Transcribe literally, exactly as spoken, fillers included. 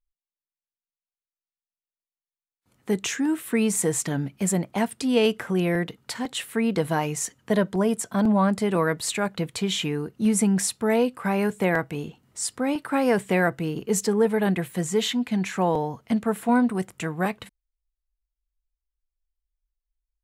The TrueFreeze system is an F D A-cleared, touch-free device that ablates unwanted or obstructive tissue using spray cryotherapy. Spray cryotherapy is delivered under physician control and performed with direct